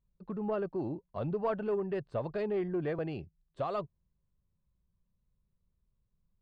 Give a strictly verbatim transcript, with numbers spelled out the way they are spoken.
కుటుంబాలకు అందుబాటులో ఉండే చవకైన ఇళ్ళు లేవని చాలా